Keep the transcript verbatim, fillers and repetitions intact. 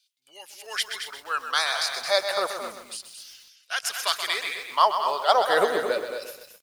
War forced people to wear masks and had curfews. That's a fucking idiot. Mount Book, I don't care who you bet with.